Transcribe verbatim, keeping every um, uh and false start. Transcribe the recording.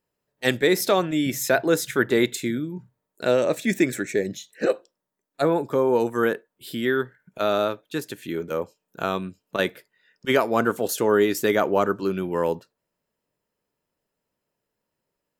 And based on the set list for day two, uh, a few things were changed. I won't go over it here, uh, just a few though. Um, like, we got Wonderful Stories, they got Water Blue New World.